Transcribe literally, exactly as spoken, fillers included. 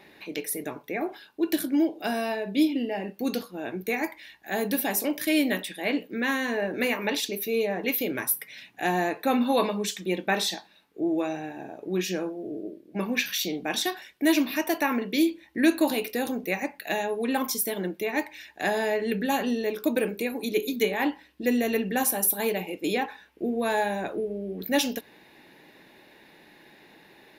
l'excédent تاعو وتخدموا به البودغ نتاعك دو فاسون تري ناتوريل ما ما يعملش ليفي ليفي ماسك كوم هو ماهوش كبير برشا وماهوش خشين برشا تنجم حتى تعمل به لو كوريكتور نتاعك والانتيستيرن نتاعك الكبر نتاعو الى ايديال للبلاصه الصغيره هذيا وتنجم